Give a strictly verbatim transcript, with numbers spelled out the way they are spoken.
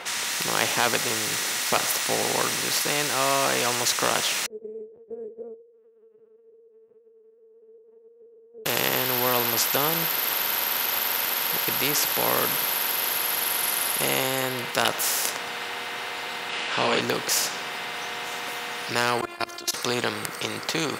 No, I have it in fast forward just then. Oh, I almost crashed. And we're almost done with this part. And that's how it looks. Now we have to split them in two.